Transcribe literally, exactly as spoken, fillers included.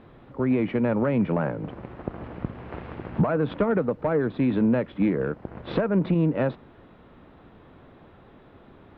recreation and rangeland. By the start of the fire season next year, seventeen S